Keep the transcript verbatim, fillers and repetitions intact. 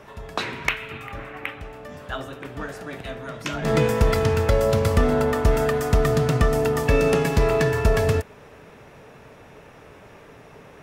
That was like the worst break ever, I'm sorry.